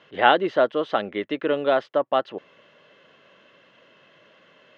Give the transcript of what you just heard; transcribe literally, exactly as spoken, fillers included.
ह्या दिसाचो सांकेतीक रंग आसता पाचवो.